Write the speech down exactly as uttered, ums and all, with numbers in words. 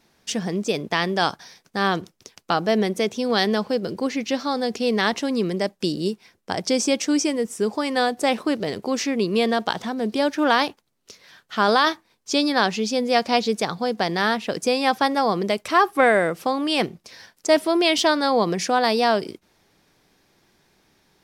是很简单的。那宝贝们在听完了绘本故事之后呢，可以拿出你们的笔，把这些出现的词汇呢，在绘本故事里面呢，把它们标出来。好啦， Jenny 老师现在要开始讲绘本啦。首先要翻到我们的 cover 封面，在封面上呢，我们说了要